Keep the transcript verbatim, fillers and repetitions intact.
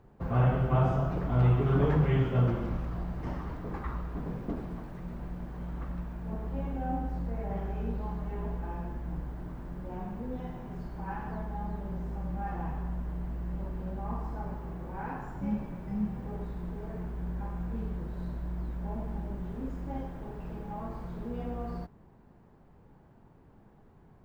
Mari kita ikuti praise the Lord.